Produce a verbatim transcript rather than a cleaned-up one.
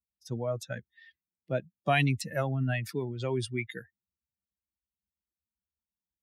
It's the wild type. But binding to L one ninety-four was always weaker.